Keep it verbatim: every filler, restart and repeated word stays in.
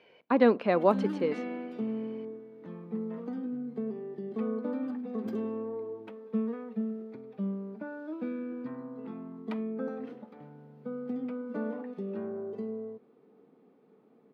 I don't care what it is.